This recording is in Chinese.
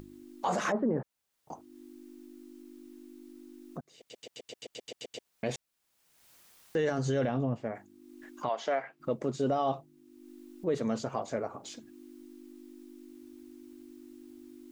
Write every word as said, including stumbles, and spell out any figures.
啊，这还是你的啊！没事，这样只有两种事儿，好事儿和不知道为什么是好事的好事。